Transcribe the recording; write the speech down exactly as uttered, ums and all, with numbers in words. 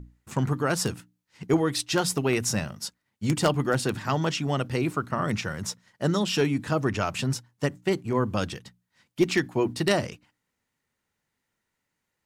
from Progressive. It works just the way it sounds. You tell Progressive how much you want to pay for car insurance, and they'll show you coverage options that fit your budget. Get your quote today